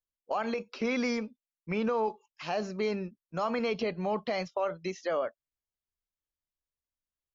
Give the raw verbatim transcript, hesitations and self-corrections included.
Only Kylie Minogue has been nominated more times for this award.